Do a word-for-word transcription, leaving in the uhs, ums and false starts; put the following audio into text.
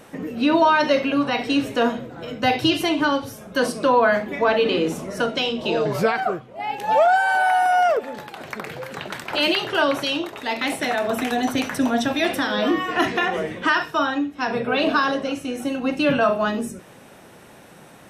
You are the glue that keeps the that keeps and helps the store what it is. So thank you. Exactly. And in closing, like I said, I wasn't going to take too much of your time. Have fun. Have a great holiday season with your loved ones.